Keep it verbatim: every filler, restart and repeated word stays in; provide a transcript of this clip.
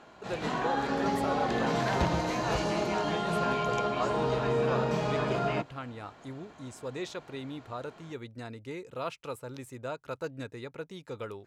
ಇವು ಈ ಸ್ವದೇಶ ಪ್ರೇಮಿ ಭಾರತೀಯ ವಿಜ್ಞಾನಿಗೆ ರಾಷ್ಟ್ರ ಸಲ್ಲಿಸಿದ ಕೃತಜ್ಞತೆಯ ಪ್ರತೀಕಗಳು.